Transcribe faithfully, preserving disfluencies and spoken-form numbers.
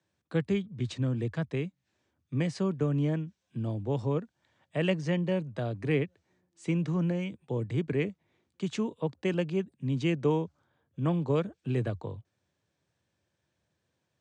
ᱠᱟᱹᱴᱤᱡ ᱵᱤᱪᱷᱱᱟᱹᱣ ᱞᱮᱠᱟᱛᱮ, ᱢᱮᱥᱮᱰᱳᱱᱤᱭᱟᱱ ᱱᱳᱣᱵᱚᱦᱚᱨ ᱟᱞᱮᱠᱡᱟᱱᱰᱟᱨ ᱫᱟ ᱜᱨᱮᱴ ᱥᱤᱱᱫᱷᱩ ᱱᱟᱹᱭ ᱵᱼᱰᱷᱤᱯ ᱨᱮ ᱠᱤᱪᱷᱩ ᱚᱠᱛᱮ ᱞᱟᱹᱜᱤᱫ ᱱᱤᱡᱮ ᱫᱚ ᱱᱚᱝᱜᱚᱨ ᱞᱮᱫᱟᱠᱚ ᱾